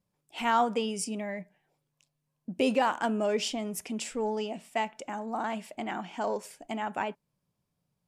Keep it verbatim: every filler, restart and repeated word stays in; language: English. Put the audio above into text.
how these, you know, bigger emotions can truly affect our life and our health and our vitality.